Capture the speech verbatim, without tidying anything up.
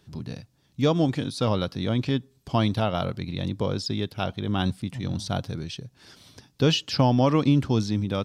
بوده، یا ممکن سه حالته، یا اینکه پایین‌تر قرار بگیری، یعنی باعث یه تغییر منفی توی اون سطح بشه. داشت تراما رو این توضیح میداد